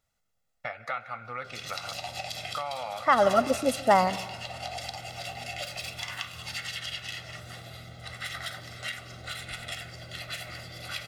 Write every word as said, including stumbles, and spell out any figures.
แผนการทำธุรกิจเหรอครับก็ค่ะหรือว่า business plan